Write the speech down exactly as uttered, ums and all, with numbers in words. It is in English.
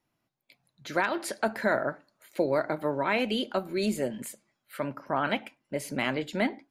Droughts occur for a variety of reasons, from chronic mismanagement